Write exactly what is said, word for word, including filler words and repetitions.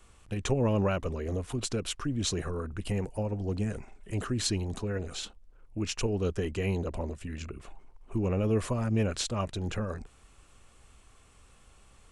They tore on rapidly, and the footsteps previously heard became audible again, increasing in clearness, which told that they gained upon the fugitive, who in another five minutes stopped and turned.